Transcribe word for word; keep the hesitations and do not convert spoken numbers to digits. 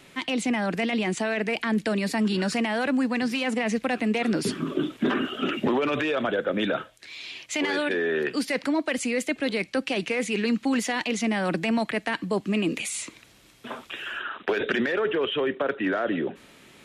El senador de la Alianza Verde, Antonio Sanguino. Senador, muy buenos días, gracias por atendernos. Muy buenos días, María Camila. Senador, pues, eh... ¿usted cómo percibe este proyecto que, hay que decirlo, impulsa el senador demócrata Bob Menéndez? Pues primero, yo soy partidario